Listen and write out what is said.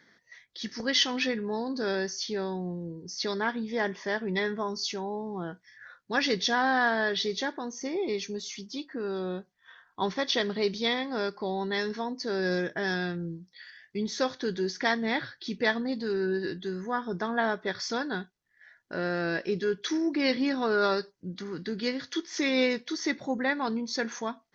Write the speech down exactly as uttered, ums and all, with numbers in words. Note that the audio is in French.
qui pourrait changer le monde euh, si on, si on arrivait à le faire, une invention. euh. Moi, j'ai déjà, j'ai déjà pensé et je me suis dit que, en fait, j'aimerais bien euh, qu'on invente euh, un- une sorte de scanner qui permet de, de voir dans la personne euh, et de tout guérir, euh, de, de guérir toutes ces, tous ces problèmes en une seule fois.